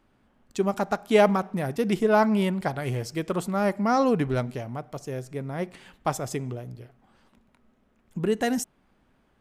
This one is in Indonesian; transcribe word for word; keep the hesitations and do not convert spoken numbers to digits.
Cuma kata kiamatnya aja dihilangin karena I H S G terus naik. Malu dibilang kiamat pas I H S G naik pas asing belanja. Berita ini